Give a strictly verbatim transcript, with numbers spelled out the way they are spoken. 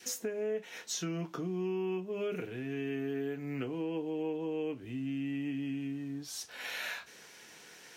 este succurre nobis.